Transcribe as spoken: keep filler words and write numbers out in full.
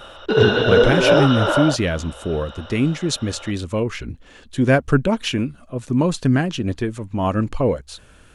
my passion and enthusiasm for the dangerous mysteries of ocean to that production of the most imaginative of modern poets,